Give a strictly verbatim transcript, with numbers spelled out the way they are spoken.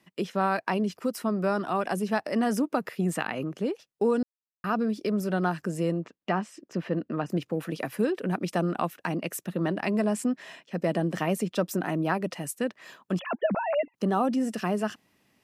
Ich war eigentlich kurz vorm Burnout. Also ich war in einer super Krise eigentlich und habe mich eben so danach gesehnt, das zu finden, was mich beruflich erfüllt und habe mich dann auf ein Experiment eingelassen. Ich habe ja dann dreißig Jobs in einem Jahr getestet und ich habe dabei genau diese drei Sachen